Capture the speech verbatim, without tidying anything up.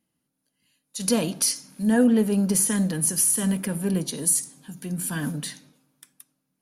To date, no living descendants of Seneca villagers have been found.